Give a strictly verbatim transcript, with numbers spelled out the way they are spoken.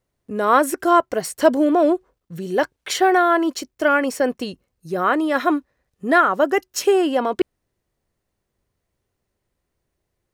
नाज़्का-प्रस्थभूमौ विलक्षणानि चित्राणि सन्ति यानि अहं न अवगच्छेयमपि!